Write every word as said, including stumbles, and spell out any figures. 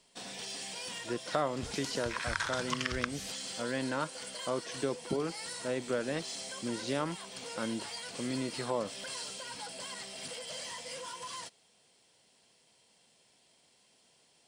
The town features a curling rink, arena, outdoor pool, library, museum, and community hall.